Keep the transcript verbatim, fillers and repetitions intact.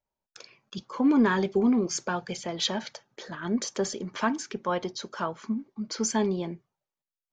Die Kommunale Wohnungsbaugesellschaft plant, das Empfangsgebäude zu kaufen und zu sanieren.